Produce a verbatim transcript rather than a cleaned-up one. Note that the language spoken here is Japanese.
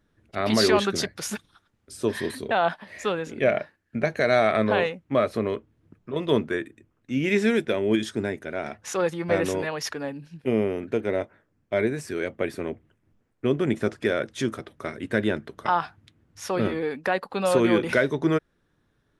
あんまりフィッシ美味しくない。ュチップス。そうそうそあ、そうでう。すね。いや、だから、あの、はい。まあ、その、ロンドンってイギリスよりとは美味しくないから、そうです。有名ですね。美あの、味しくない。うん、だから、あれですよ、やっぱりその、ロンドンに来た時は中華とかイタリアンとか、あ、そううん、いう外国のそういう料理。外国の